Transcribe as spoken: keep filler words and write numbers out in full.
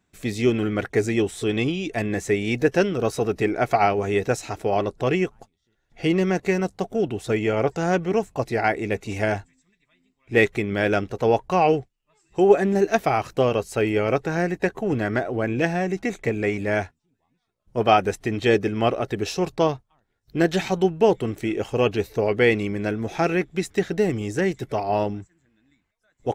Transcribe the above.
التلفزيون المركزي الصيني أن سيدة رصدت الأفعى وهي تزحف على الطريق حينما كانت تقود سيارتها برفقة عائلتها، لكن ما لم تتوقعه هو أن الأفعى اختارت سيارتها لتكون مأوى لها لتلك الليلة. وبعد استنجاد المرأة بالشرطة، نجح ضباط في إخراج الثعبان من المحرك باستخدام زيت طعام.